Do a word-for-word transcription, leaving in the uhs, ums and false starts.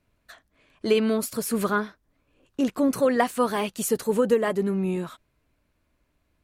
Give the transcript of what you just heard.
Les monstres souverains. Ils contrôlent la forêt qui se trouve au-delà de nos murs.